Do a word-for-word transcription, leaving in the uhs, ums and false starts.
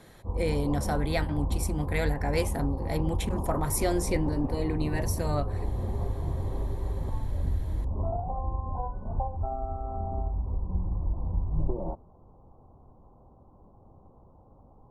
eh, nos abría muchísimo, creo, la cabeza. Hay mucha información siendo en todo el universo.